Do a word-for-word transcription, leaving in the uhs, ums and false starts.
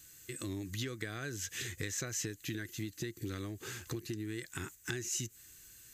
en biogaz. Et ça, c'est une activité que nous allons continuer à inciter